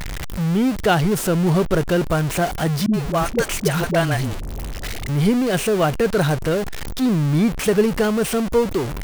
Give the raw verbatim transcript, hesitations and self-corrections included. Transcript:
मी काही समूह प्रकल्पांचा अजिबातच चाहता नाही. नेहमी असं वाटत राहतं की मीच सगळी कामं संपवतो.